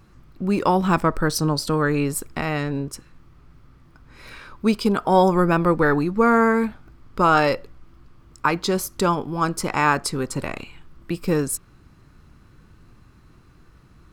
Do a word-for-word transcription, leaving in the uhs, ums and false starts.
we all have our personal stories, and we can all remember where we were, but I just don't want to add to it today because